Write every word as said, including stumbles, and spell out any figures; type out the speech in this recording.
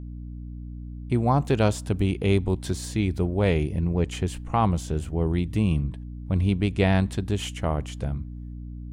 He wanted us to be able to see the way in which his promises were redeemed when he began to discharge them.